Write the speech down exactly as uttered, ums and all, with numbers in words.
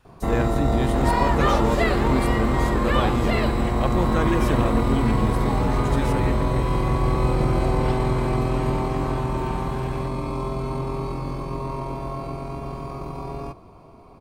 Serve indígenas Pataxó no extremo sul da Bahia. A portaria assinada pelo ministro da Justiça